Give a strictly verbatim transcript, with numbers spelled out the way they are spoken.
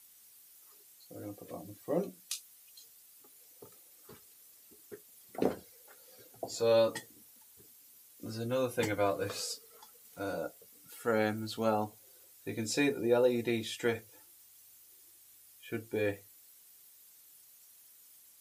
So I'm going to put that on the front. So there's another thing about this uh, frame as well. You can see that the L E D strip should be